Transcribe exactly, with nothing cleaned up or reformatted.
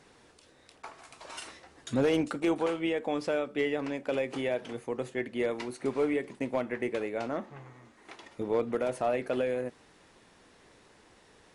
मतलब इंक के ऊपर भी है कौन सा पेज हमने कलर किया, फोटो स्टेट किया, वो उसके ऊपर भी है कितनी क्वांटिटी करेगा ना। तो बहुत बड़ा सारा ही कलर है।